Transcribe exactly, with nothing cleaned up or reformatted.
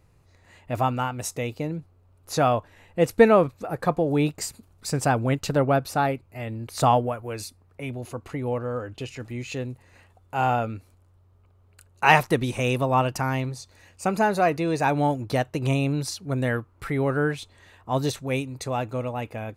if I'm not mistaken. So it's been a, a couple weeks since I went to their website and saw what was able for pre-order or distribution. Um, I have to behave a lot of times. Sometimes what I do is I won't get the games when they're pre-orders. I'll just wait until I go to like a